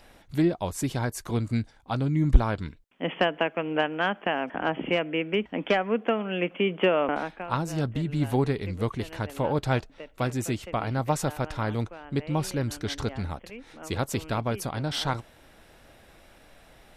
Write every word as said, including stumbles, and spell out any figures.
will aus Sicherheitsgründen anonym bleiben. Asia Bibi wurde in Wirklichkeit verurteilt, weil sie sich bei einer Wasserverteilung mit Moslems gestritten hat. Sie hat sich dabei zu einer Schar